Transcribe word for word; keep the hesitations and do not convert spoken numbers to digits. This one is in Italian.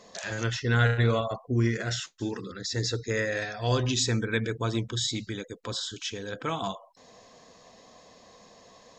È uno scenario a cui è assurdo, nel senso che oggi sembrerebbe quasi impossibile che possa succedere, però